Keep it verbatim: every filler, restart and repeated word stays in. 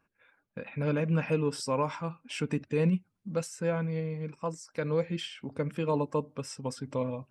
احنا لعبنا حلو الصراحة الشوط التاني، بس يعني الحظ كان وحش وكان فيه غلطات بس بسيطة